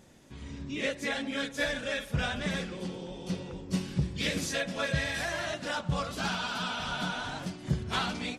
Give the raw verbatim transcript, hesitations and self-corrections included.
Y este año este refranero, ¿quién se puede transportar? A mi